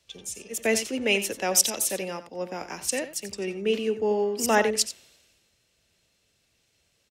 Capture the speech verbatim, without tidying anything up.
This basically means that they'll start setting up all of our assets, including media walls, lighting,